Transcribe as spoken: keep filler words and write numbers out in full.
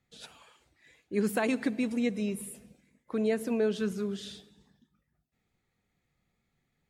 Eu sei o que a Bíblia diz. Conheço o meu Jesus.